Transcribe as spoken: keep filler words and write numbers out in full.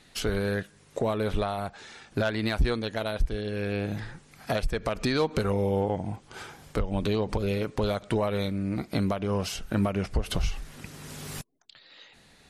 Eh, cuál es la, la alineación de cara a este a este partido, pero pero como te digo, puede puede actuar en, en varios en varios puestos.